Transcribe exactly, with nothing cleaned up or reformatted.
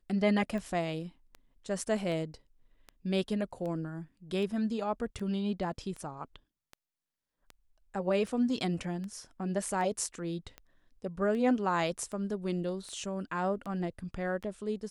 And then a cafe, just ahead, making a corner, gave him the opportunity that he sought. Away from the entrance, on the side street, the brilliant lights from the windows shone out on a comparatively